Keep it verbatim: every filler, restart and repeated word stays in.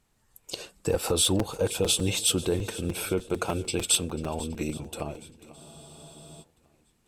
Der Versuch, etwas nicht zu denken, führt bekanntlich zum genauen Gegenteil.